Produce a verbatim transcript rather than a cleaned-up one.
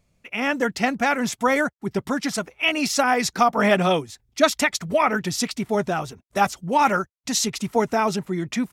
and their ten-pattern sprayer with the purchase of any size Copperhead hose. Just text WATER to sixty-four thousand. That's WATER to sixty-four thousand for your two